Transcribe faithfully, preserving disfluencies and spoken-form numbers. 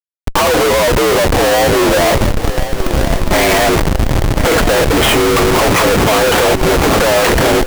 And fix that issue, hopefully find out what the cause and